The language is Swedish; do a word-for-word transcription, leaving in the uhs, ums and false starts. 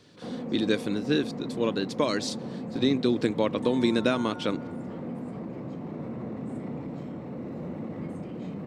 vill ju definitivt tvåla dit Spurs. Så det är inte otänkbart att de vinner den matchen.